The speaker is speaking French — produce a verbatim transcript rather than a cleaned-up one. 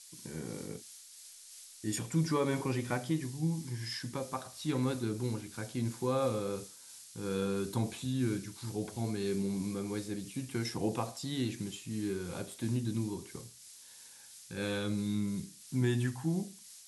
Euh, et surtout, tu vois, même quand j'ai craqué, du coup, je suis pas parti en mode, bon, j'ai craqué une fois, euh, euh, tant pis, euh, du coup, je reprends mes, mon, ma mauvaise habitude, tu vois, je suis reparti et je me suis euh, abstenu de nouveau, tu vois. Euh, mais du coup.